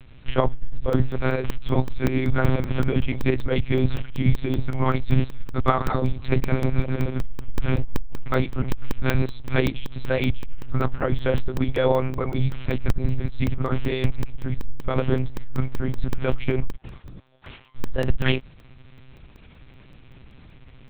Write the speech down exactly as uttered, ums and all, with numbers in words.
Shop both has talks to um, emerging hit makers, producers and writers about how you take a, a, a play from uh, stage to stage, and the process that we go on when we take a seed of an idea and take it through development and through to production. Then